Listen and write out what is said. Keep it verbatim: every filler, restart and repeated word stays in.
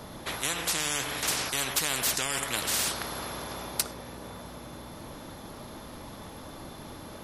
into intense darkness.